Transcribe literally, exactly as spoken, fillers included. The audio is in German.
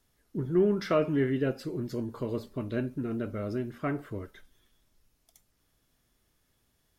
Und nun schalten wir wieder zu unserem Korrespondenten an der Börse in Frankfurt.